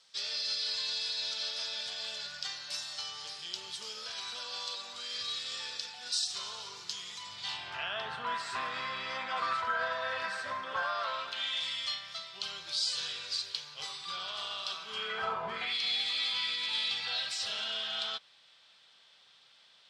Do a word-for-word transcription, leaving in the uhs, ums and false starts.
As we sing of His grace and glory, we're the saints of God will be that sound.